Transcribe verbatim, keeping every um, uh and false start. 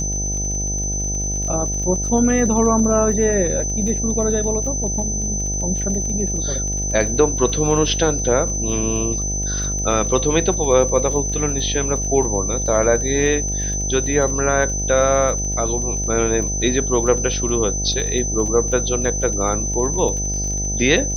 আহ, প্রথমে ধরো আমরা ওই যে কি দিয়ে শুরু করা যায় বলো তো, প্রথম অনুষ্ঠানটা কি দিয়ে শুরু করা? একদম প্রথম অনুষ্ঠানটা উম আহ, প্রথমেই তো প- পতাকা উত্তোলন নিশ্চয়ই আমরা করব না, তার আগে যদি আমরা একটা আগম মানে এই যে প্রোগ্রামটা শুরু হচ্ছে এই প্রোগ্রামটার জন্য একটা গান করব, দিয়ে